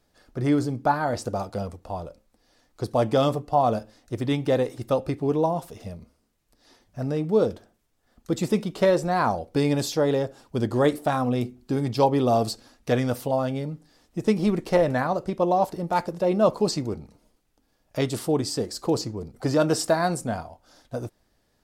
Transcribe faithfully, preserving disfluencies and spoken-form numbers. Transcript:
But he was embarrassed about going for pilot, because by going for pilot, if he didn't get it, he felt people would laugh at him. And they would. But you think he cares now, being in Australia with a great family, doing a job he loves, getting the flying in? You think he would care now that people laughed at him back at the day? No, of course he wouldn't. Age of forty-six, of course he wouldn't. Because he understands now that the